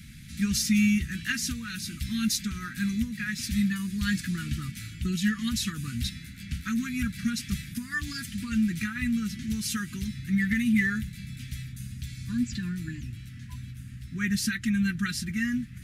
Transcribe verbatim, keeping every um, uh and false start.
you'll see an S O S, an OnStar, and a little guy sitting down with lines coming out of his mouth. Those are your OnStar buttons. I want you to press the far left button, the guy in the little circle, and you're going to hear OnStar ready. Wait a second and then press it again.